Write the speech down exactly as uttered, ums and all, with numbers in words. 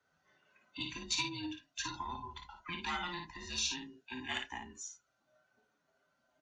He continued to hold a predominant position in Athens.